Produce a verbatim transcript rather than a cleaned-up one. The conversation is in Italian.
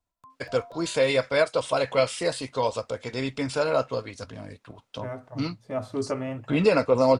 E per cui sei aperto a fare qualsiasi cosa, perché devi pensare alla tua vita prima di tutto. Certo, mm? sì, assolutamente. Quindi è una cosa molto